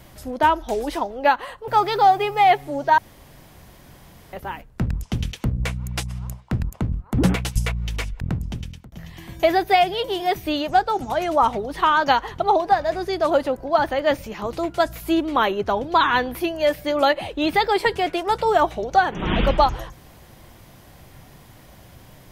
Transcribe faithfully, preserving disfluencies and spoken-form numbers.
負擔好重噶。咁究竟佢有啲咩負擔？謝晒。其實鄭伊健嘅事業咧都唔可以話好差噶，咁啊好多人咧都知道佢做古惑仔嘅時候都不知迷倒萬千嘅少女，而且佢出嘅碟咧都有好多人買噶噃。